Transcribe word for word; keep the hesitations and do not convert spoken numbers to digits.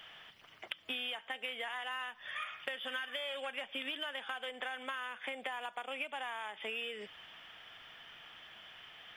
y hasta que ya la personal de Guardia Civil no ha dejado entrar más gente a la parroquia para seguir